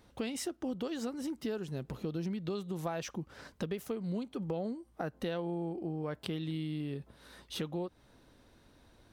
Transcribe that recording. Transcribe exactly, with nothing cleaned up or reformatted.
sequência por dois anos inteiros, né? Porque o dois mil e doze do Vasco também foi muito bom até o, o aquele... Chegou